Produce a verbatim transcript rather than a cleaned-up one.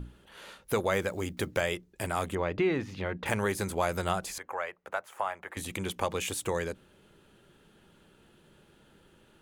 the way that we debate and argue ideas, you know, ten reasons why the Nazis are great, but that's fine because you can just publish a story that